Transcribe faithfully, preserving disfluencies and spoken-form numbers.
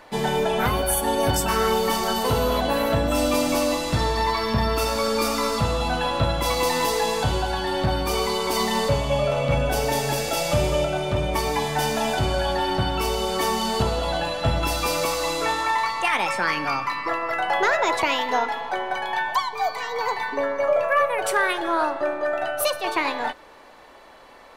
Might see a trial of family. Got it, triangle. Mama triangle. Daddy triangle. Brother triangle. Sister triangle.